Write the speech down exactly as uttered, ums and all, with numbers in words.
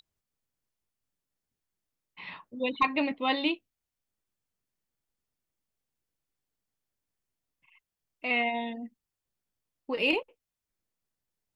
والحاج متولي. آه. وايه؟